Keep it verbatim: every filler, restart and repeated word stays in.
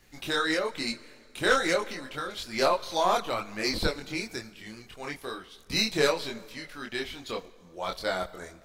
Karaoke. Karaoke returns to the Elks Lodge on May seventeenth and June twenty-first. Details in future editions of What's Happening.